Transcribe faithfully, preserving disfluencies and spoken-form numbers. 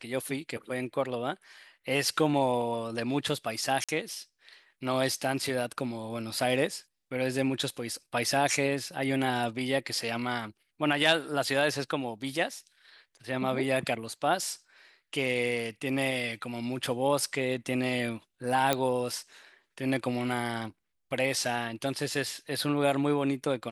que yo fui, que fue en Córdoba, es como de muchos paisajes, no es tan ciudad como Buenos Aires, pero es de muchos pais- paisajes. Hay una villa que se llama, bueno, allá las ciudades es como villas, se llama Ujú. Villa Carlos Paz, que tiene como mucho bosque, tiene lagos, tiene como una presa, entonces es, es un lugar muy bonito de